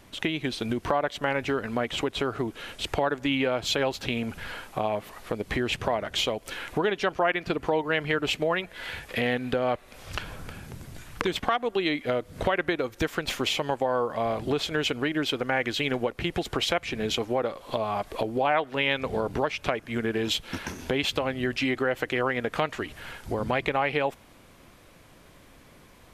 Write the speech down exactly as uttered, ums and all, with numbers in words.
who's the new products manager, and Mike Switzer, who's part of the uh, sales team uh, from the Pierce products. So we're going to jump right into the program here this morning, and uh, there's probably a, uh, quite a bit of difference for some of our uh, listeners and readers of the magazine of what people's perception is of what a, uh, a wildland or a brush type unit is based on your geographic area in the country. Where Mike and I hail